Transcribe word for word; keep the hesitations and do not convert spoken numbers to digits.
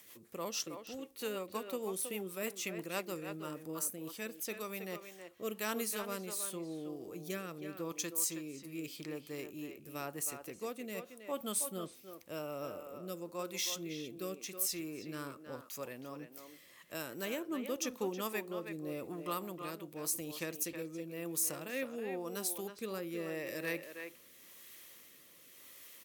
prošli put, gotovo u svim većim gradovima Bosne i Hercegovine organizovani su javni dočeci dvije hiljade dvadesete. godine, odnosno novogodišnji dočeci na otvorenom. Na javnom dočeku nove godine u glavnom gradu Bosne i Hercegovine u Sarajevu nastupila je reg